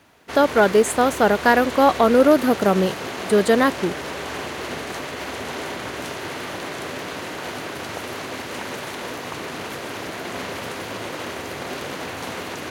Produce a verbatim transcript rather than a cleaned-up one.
ତ ପ୍ରଦେଶ ସରକାରଙ୍କ ଅନୁରୋଧ କ୍ରମେ ଯୋଜନାକୁ